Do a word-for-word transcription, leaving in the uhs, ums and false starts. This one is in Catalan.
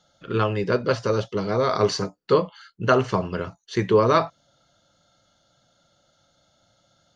La unitat va estar desplegada al sector d'Alfambra, situada